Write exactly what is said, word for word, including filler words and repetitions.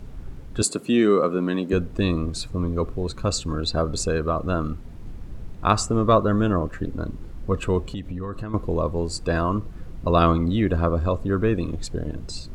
Just a few of the many good things Flamingo Pool's customers have to say about them. Ask them about their mineral treatment, which will keep your chemical levels down, allowing you to have a healthier bathing experience.